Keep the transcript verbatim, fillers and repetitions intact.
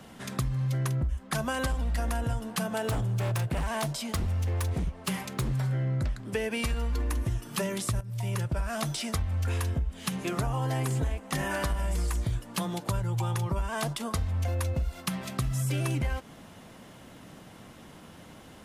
Come along, come along, come along, babe, I got you. Yeah. Baby, you, there is something about you. Your all eyes like dice. Momukwano gwa mulwatu. See down.